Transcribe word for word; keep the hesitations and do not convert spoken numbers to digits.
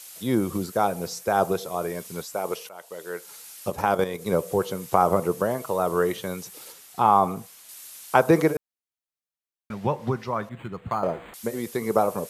you, who's got an established audience, an established track record of having, you know, Fortune five hundred brand collaborations, um, I think it is. And what would draw you to the product? Maybe thinking about it from a